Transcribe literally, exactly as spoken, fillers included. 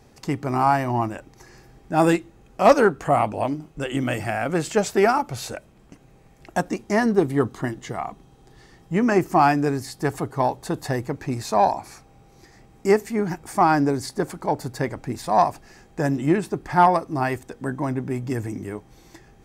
Keep an eye on it. Now, the other problem that you may have is just the opposite. At the end of your print job, you may find that it's difficult to take a piece off. If you find that it's difficult to take a piece off, then use the palette knife that we're going to be giving you